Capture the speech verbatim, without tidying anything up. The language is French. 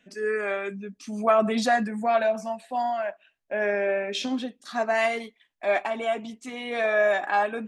de, euh, de pouvoir déjà de voir leurs enfants euh, changer de travail, euh, aller habiter euh, à l'autre